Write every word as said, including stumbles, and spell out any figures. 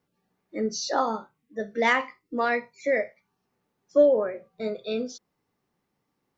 and saw the black-marked jerk forward an inch.